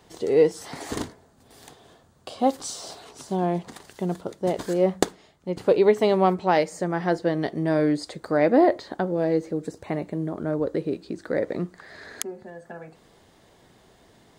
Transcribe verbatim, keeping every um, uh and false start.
Stairs kit, so I'm going to put that there. I need to put everything in one place so my husband knows to grab it, otherwise he'll just panic and not know what the heck he's grabbing. Everything is going to be